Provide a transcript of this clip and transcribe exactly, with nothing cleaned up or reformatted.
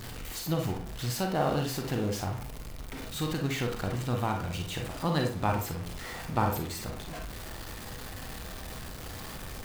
Znowu, zasada Arystotelesa, złotego środka, równowaga życiowa, ona jest bardzo, bardzo istotna.